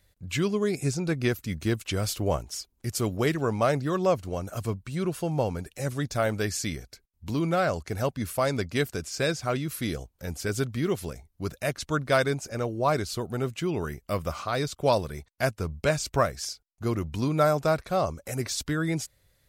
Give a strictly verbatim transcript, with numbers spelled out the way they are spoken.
Jewelry isn't a gift you give just once. It's a way to remind your loved one of a beautiful moment every time they see it. Blue Nile can help you find the gift that says how you feel and says it beautifully, with expert guidance and a wide assortment of jewelry of the highest quality at the best price. Go to Blue Nile dot com and experience